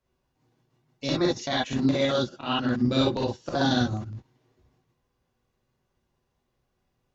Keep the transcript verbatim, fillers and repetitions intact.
Emma tapped her nails on her mobile phone.